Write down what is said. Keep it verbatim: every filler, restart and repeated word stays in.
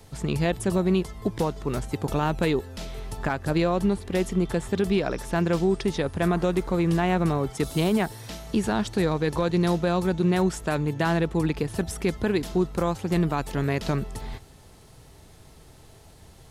Bosni i Hercegovini u potpunosti poklapaju. Kakav je odnos predsjednika Srbije Aleksandra Vučića prema Dodikovim najavama odcijepljenja i zašto je ove godine u Beogradu neustavni dan Republike Srpske prvi put proslavljen vatrometom?